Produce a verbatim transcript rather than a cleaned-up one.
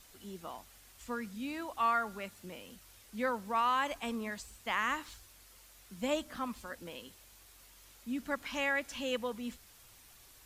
evil, for you are with me. Your rod and your staff, they comfort me. You prepare a table before